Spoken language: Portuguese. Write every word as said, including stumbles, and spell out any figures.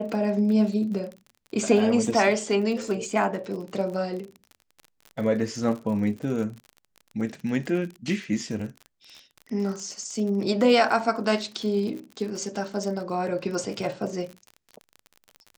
para a minha vida. E sem Ah, é uma estar decisão, sendo influenciada pelo trabalho. é uma decisão, pô, muito, muito, muito difícil, né? Nossa, sim. E daí a, a faculdade que, que você tá fazendo agora, ou que você quer fazer?